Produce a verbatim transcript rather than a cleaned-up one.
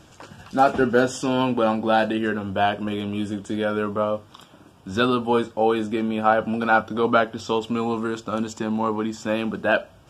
Not their best song, but I'm glad to hear them back making music together, bro. Zilla voice always get me hype. I'm gonna have to go back to Soul's Milliverse to understand more of what he's saying, but that